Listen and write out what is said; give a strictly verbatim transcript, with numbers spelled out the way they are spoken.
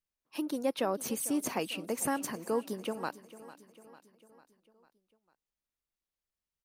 興建一座設施齊全的三層高建築物。